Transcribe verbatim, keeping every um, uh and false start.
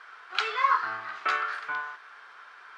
Bila?